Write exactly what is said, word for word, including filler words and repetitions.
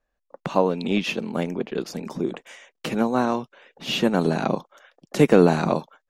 Polynesian languages include Kinilau, Sinilau, Tigilau,